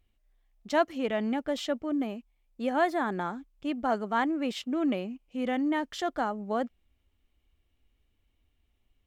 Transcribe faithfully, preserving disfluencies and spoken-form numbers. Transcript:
जब हिरण्यकश्यपु ने यह जाना कि भगवान विष्णु ने हिरण्याक्ष का वध